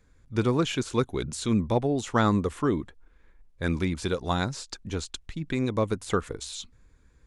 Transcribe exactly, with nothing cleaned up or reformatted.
The delicious liquid soon bubbles round the fruit, and leaves it at last just peeping above its surface.